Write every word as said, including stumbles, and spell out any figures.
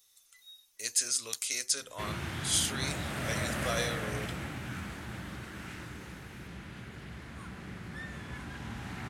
It is located on Sri Ayutthaya Road.